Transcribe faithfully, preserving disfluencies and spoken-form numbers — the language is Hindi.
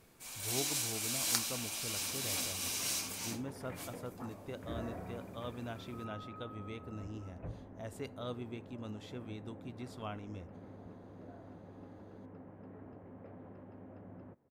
भोग भोगना उनका मुख्य लक्ष्य रहता है, जिनमें सत असत, नित्य अनित्य, अविनाशी विनाशी का विवेक नहीं है। ऐसे अविवेकी मनुष्य वेदों की जिस वाणी में